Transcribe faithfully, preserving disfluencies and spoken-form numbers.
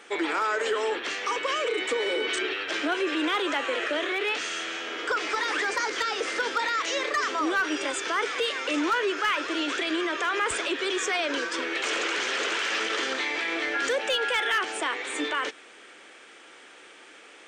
Binario aperto! Nuovi binari da percorrere. Con coraggio salta e supera il ramo! Nuovi trasporti e nuovi guai per il trenino Thomas e per i suoi amici. Tutti in carrozza, si parte!